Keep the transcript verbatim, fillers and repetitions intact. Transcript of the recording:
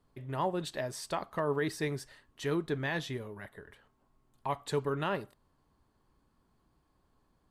acknowledged as Stock Car Racing's Joe DiMaggio record. October ninth,